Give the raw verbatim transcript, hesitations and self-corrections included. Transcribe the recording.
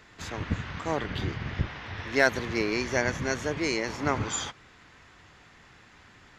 Są korki. Wiatr wieje i zaraz nas zawieje znowuż.